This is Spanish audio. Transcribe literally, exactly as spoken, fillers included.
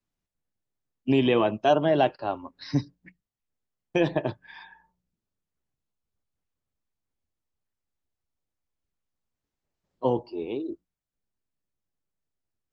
Ni levantarme de la cama. Ok.